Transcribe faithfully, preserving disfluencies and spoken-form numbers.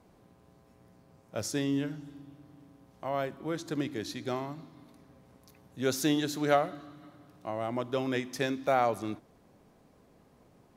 A senior? All right, where's Tamika? Is she gone? You're a senior, sweetheart? All right, I'm gonna donate ten thousand dollars.